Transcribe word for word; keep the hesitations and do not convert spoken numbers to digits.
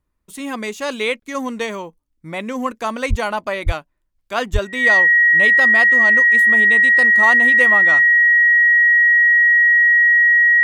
ਤੁਸੀਂ ਹਮੇਸ਼ਾ ਲੇਟ ਕਿਉਂ ਹੁੰਦੇ ਹੋ? ਮੈਨੂੰ ਹੁਣ ਕੰਮ ਲਈ ਜਾਣਾ ਪਏਗਾ! ਕੱਲ੍ਹ ਜਲਦੀ ਆਓ ਨਹੀਂ ਤਾਂ ਮੈਂ ਤੁਹਾਨੂੰ ਇਸ ਮਹੀਨੇ ਦੀ ਤਨਖ਼ਾਹ ਨਹੀਂ ਦੇਵਾਂਗਾ।